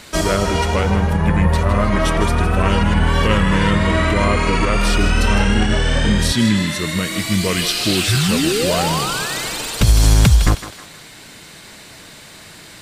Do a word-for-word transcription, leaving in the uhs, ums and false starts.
Savage by an unforgiving time, expressed divinely by a man of God, the rap so timely, in the sinews of my aching body's course to travel blindly.